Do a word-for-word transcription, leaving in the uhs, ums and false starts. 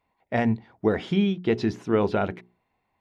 and where he gets his thrills out of